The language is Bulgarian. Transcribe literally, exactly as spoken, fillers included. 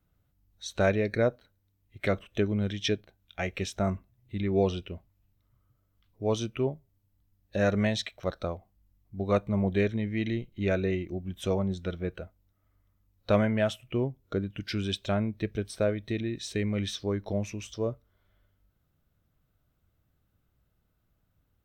Стария град и както те го наричат Айкестан или Лозето. Лозето е арменски квартал, богат на модерни вили и алеи, облицовани с дървета. Там е мястото, където чуждестранните представители са имали свои консулства